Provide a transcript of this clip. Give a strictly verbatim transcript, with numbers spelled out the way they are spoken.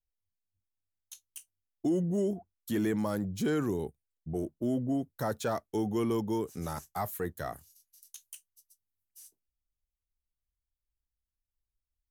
Ugwu Kilimanjaro bụ ugwu kacha ogologo n'Afrịka.